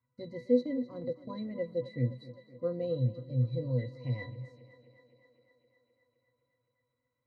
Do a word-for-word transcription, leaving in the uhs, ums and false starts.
The decision on deployment of the troops remained in Himmler's hands.